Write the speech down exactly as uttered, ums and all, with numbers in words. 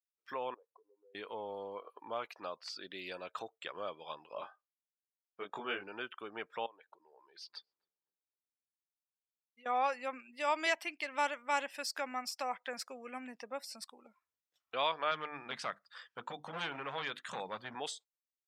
planekonomi och marknadsidéerna krockar med varandra. För kommunen utgår ju mer planekonomiskt. Ja, ja, ja men jag tänker var, varför ska man starta en skola om det inte behövs en skola? Ja, nej men exakt. Men kommunen har ju ett krav att vi måste